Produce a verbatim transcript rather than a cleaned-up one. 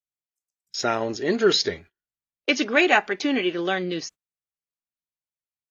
Sounds interesting. It's a great opportunity to learn new